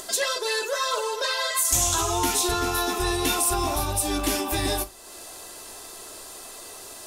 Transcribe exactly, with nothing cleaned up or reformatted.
Jumping romance. I want your love and you're so hard to convince.